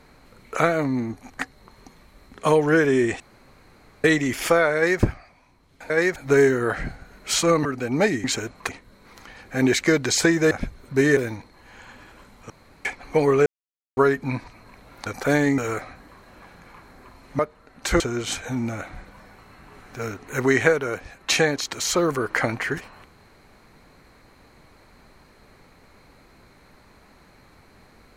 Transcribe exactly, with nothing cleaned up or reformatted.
I'm already eighty-five. They're summer than me, and it's good to see them being more or less celebrating the thing. Uh, what took us, and uh, the, we had a chance to serve our country.